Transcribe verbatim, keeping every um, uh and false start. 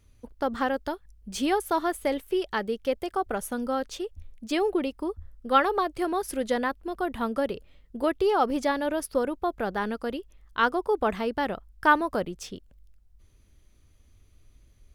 ମୁକ୍ତ ଭାରତ, ଝିଅ ସହ ସେଲ୍ଫି ଆଦି କେତେକ ପ୍ରସଙ୍ଗ ଅଛି, ଯେଉଁଗୁଡ଼ିକୁ ଗଣମାଧ୍ୟମ ସୃଜନାତ୍ମକ ଢଙ୍ଗରେ ଗୋଟିଏ ଅଭିଯାନର ସ୍ୱରୂପ ପ୍ରଦାନ କରି ଆଗକୁ ବଢ଼ାଇବାର କାମ କରିଛି ।